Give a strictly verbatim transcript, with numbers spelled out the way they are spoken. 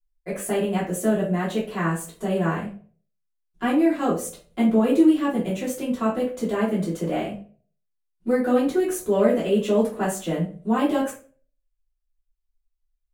exciting episode of Magic Cast dot A I. I'm your host, and boy do we have an interesting topic to dive into today. We're going to explore the age-old question, why ducks